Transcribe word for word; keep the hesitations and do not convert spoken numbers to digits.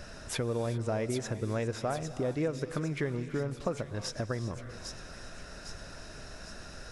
As her little anxieties had been laid aside, the idea of the coming journey grew in pleasantness every moment.